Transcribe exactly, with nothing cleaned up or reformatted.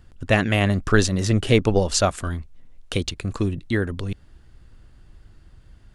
But that man in prison is incapable of suffering, Keita concluded irritably.